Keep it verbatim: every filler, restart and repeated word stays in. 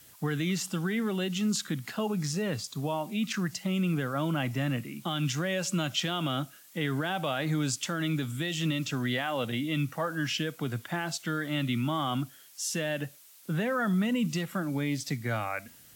where these three religions could coexist while each retaining their own identity. Andreas Nachama, a rabbi who is turning the vision into reality in partnership with a pastor and imam, said, "There are many different ways to God.